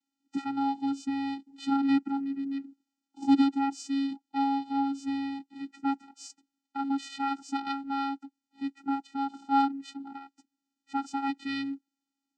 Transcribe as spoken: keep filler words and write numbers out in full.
جنازه جانبانی خود درسی آغاز حکمت است، اما شخص احمد حکمت را خوار می شمارد. شخص حکیم